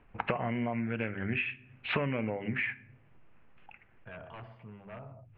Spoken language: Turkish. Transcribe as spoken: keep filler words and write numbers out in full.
Çok da anlam verememiş. Sonra ne olmuş? Ee, aslında